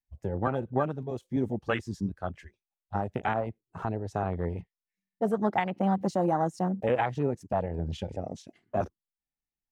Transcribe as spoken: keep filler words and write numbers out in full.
They're one of one of the most beautiful places in the country. I think I one hundred percent agree. Does it look anything like the show Yellowstone? It actually looks better than the show Yellowstone. That's